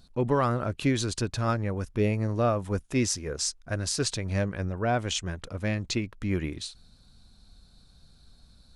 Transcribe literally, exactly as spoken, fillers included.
Oberon accuses Titania with being in love with Theseus and assisting him in the ravishment of antique beauties.